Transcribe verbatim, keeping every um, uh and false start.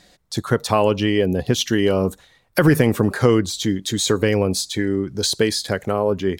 to cryptology and the history of everything from codes to to surveillance to the space technology.